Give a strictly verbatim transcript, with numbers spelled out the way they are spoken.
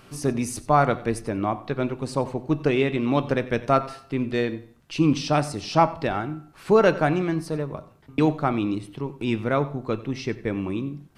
să dispară peste noapte, pentru că s-au făcut tăieri în mod repetat timp de cinci, șase, șapte ani, fără ca nimeni să le vadă. Eu, ca ministru, îi vreau cu cătușe pe mâini